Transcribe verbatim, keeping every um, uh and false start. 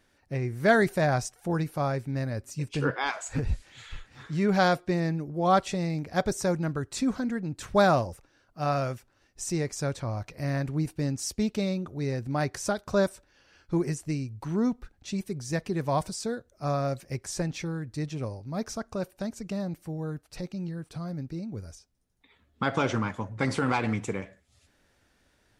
a very fast forty-five minutes. You've been, sure has. You have been watching episode number two hundred twelve of C X O Talk, and we've been speaking with Mike Sutcliffe, who is the Group Chief Executive Officer of Accenture Digital. Mike Sutcliffe, thanks again for taking your time and being with us. My pleasure, Michael. Thanks for inviting me today.